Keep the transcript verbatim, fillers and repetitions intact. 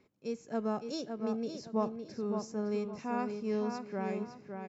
It's about eight minutes' walk to Seletar Hills Drive.